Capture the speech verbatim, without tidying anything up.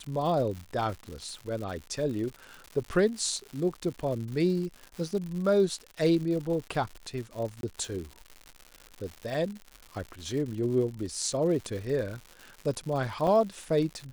smile, doubtless, when I tell you the prince looked upon me as the most amiable captive of the two. But then I presume you will be sorry to hear that my hard fate